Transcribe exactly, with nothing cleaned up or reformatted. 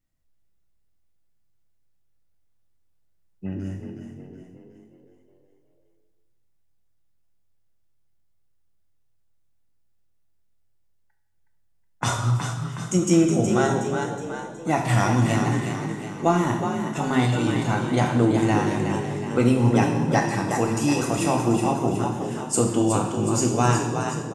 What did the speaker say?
อืมจริงๆผมอะอยากถามเหมือนกันนะว่าทำไมเราถึงทำอยากดูกีฬาแนวนี้วันนี้ผมอยากอยากถามคนที่เขาชอบดูเพราะผมอะส่วนตัวผมรู้สึกว่า